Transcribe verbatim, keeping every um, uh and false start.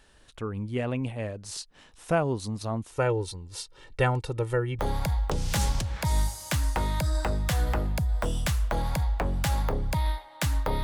yelling heads, thousands on thousands, down to the very...